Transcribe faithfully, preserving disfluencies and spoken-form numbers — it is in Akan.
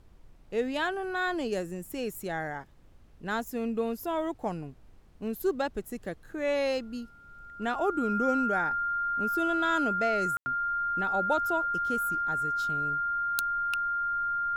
Ewia no na no yɛ zenseesi ara, nanso ndonson rekɔ no, nsu bɛpete kakraa bi, na odu ndondo a, nsu no na no bɛyɛ zen, na ɔbɔtɔ ekesi adzekyee.